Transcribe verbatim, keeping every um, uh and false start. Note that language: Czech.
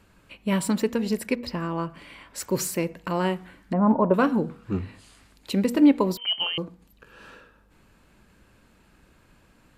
Já jsem si to vždycky přála zkusit, ale nemám odvahu. Hmm. Čím byste mě povzbudil?